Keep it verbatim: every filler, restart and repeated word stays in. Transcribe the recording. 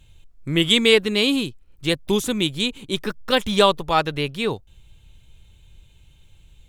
मिगी मेद नेईं ही जे तुस मिगी इक घटिया उत्पाद देगेओ।